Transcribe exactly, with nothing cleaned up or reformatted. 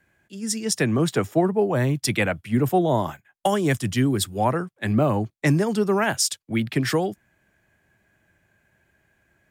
Easiest and most affordable way to get a beautiful lawn. All you have to do is water and mow, and they'll do the rest. Weed control,